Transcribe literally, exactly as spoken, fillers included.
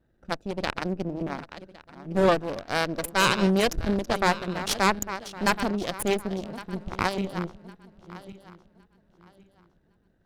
Quartier wieder angenehmer. So, so, ähm, das war animiert von Mitarbeitern der Stadt. Nathalie erzählte mir das im Verein und